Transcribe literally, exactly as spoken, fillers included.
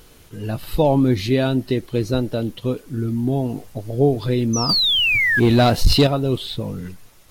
La forme géante est présente entre le mont Roraima et la Sierra do Sol.